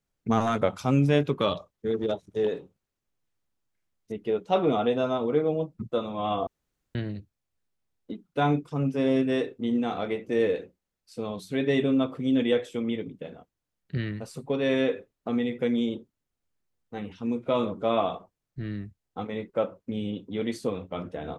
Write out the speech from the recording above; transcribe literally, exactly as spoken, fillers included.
まあなんか関税とかいろいろやってるけど、多分あれだな、俺が思ったのは、うん。一旦関税でみんな上げて、その、それでいろんな国のリアクションを見るみたいうん。な。そこでアメリカに何、歯向かうのか、うん。アメリカに寄り添うのかみたいな